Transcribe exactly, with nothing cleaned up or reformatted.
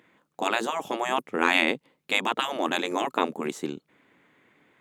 কলেজৰ সময়ত ৰায়ে কেইবাটাও মডেলিঙৰ কাম কৰিছিল।